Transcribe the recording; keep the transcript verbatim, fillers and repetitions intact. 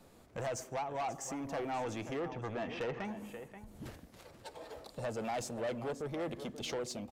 It has flat lock seam technology here to prevent chafing. It has a nice leg gripper here to keep the shorts in